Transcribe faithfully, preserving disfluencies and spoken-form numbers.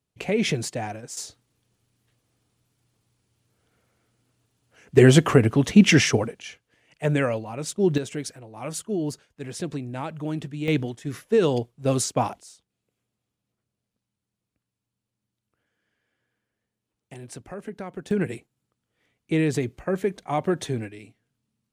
Vacation status. There's a critical teacher shortage. And there are a lot of school districts and a lot of schools that are simply not going to be able to fill those spots. And it's a perfect opportunity. It is a perfect opportunity